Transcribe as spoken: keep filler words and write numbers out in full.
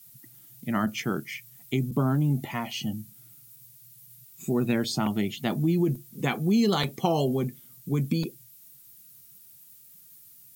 in our church, a burning passion for their salvation, that we would, that we like Paul would, would be